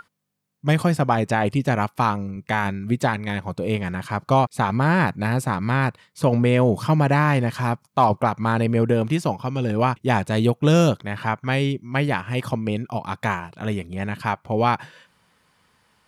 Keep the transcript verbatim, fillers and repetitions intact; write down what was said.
ไม่ค่อยสบายใจที่จะรับฟังการวิจารณ์งานของตัวเองอะนะครับก็สามารถนะสามารถส่งเมลเข้ามาได้นะครับตอบกลับมาในเมลเดิมที่ส่งเข้ามาเลยว่าอยากจะยกเลิกนะครับไม่ไม่อยากให้คอมเมนต์ออกอากาศอะไรอย่างเงี้ยนะครับเพราะว่า